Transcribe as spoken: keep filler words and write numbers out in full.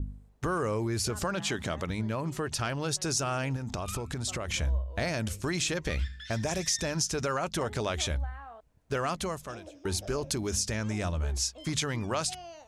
Burrow is a furniture company known for timeless design and thoughtful construction and free shipping, and that extends to their outdoor collection. Their outdoor furniture is built to withstand the elements, featuring rust